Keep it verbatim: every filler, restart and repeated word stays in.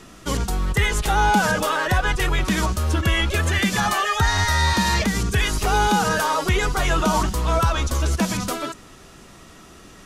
Discord, whatever did we do to make you take our own away? Discord, are we a prey alone, or are we just a stepping stone?